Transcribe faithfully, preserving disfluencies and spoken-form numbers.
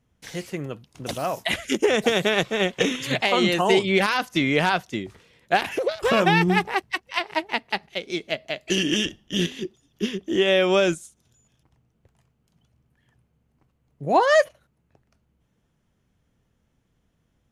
hitting the the bell. Hey, you, you have to. You have to. um. yeah. yeah, it was. What?